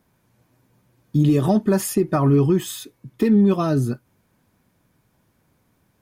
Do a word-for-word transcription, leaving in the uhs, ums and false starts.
Il est remplacé par le Russe Teimuraz